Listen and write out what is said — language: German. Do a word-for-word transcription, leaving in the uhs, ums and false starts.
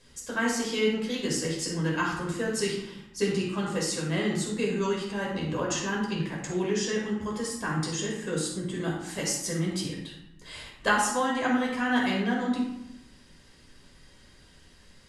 Des Dreißigjährigen Krieges sechzehnhundertachtundvierzig sind die konfessionellen Zugehörigkeiten in Deutschland in katholische und protestantische Fürstentümer fest zementiert. Das wollen die Amerikaner ändern und die